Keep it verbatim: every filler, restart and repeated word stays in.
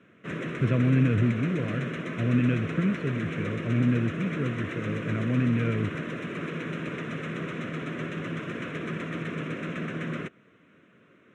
Because I want to know who you are, I want to know the premise of your show, I want to know the future of your show, and I want to know